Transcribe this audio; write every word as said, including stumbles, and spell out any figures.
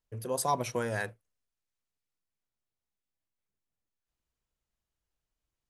بتبقى صعبة شوية يعني.